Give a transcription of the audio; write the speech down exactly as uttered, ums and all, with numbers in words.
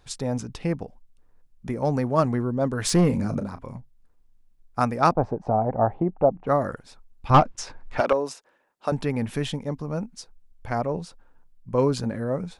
stands a table, the only one we remember seeing on the Napo. On the opposite side are heaped up jars, pots, kettles, hunting and fishing implements, paddles, bows and arrows,